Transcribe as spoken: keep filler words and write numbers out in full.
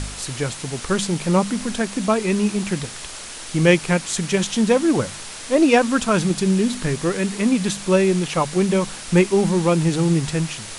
A suggestible person cannot be protected by any interdict. He may catch suggestions everywhere. Any advertisement in the newspaper and any display in the shop window may overrun his own intentions.